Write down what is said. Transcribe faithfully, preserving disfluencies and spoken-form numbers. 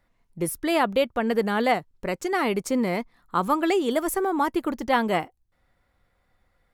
Display update பண்ணதுனால பிரச்சனை ஆயிடுச்சுன்னு அவங்களே இலவசமா மாத்தி குடுத்துட்டாங்க.